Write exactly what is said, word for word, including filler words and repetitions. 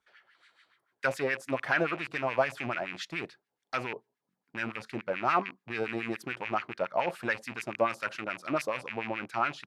dass ja jetzt noch keiner wirklich genau weiß, wo man eigentlich steht. Also nennen wir das Kind beim Namen. Wir nehmen jetzt Mittwochnachmittag auf. Vielleicht sieht es am Donnerstag schon ganz anders aus, aber momentan steht